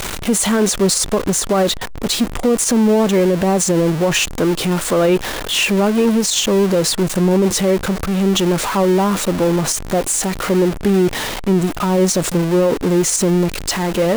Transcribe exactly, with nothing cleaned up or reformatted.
His hands were spotless white, but he poured some water in a basin and washed them carefully, shrugging his shoulders with a momentary comprehension of how laughable must that sacrament be in the eyes of the worldly Sim MacTaggart.